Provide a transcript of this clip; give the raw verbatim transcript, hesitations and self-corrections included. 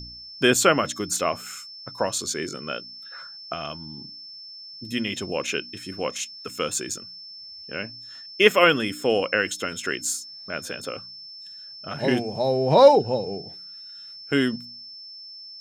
there's so much good stuff across the season that um, you need to watch it if you've watched the first season. You know, if only for Eric Stone Street's Mad Santa. Uh, who, ho, ho, ho, ho. Who